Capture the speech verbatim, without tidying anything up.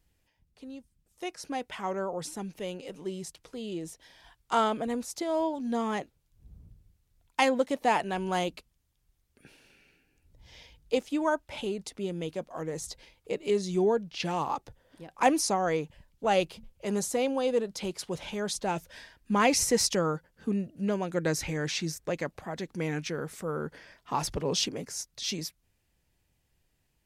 Can you fix my powder or something at least, please? Um, and I'm still not, I look at that and I'm like, if you are paid to be a makeup artist, it is your job. Yep. I'm sorry. Like, in the same way that it takes with hair stuff, my sister, who no longer does hair, she's like a project manager for hospitals. She makes, she's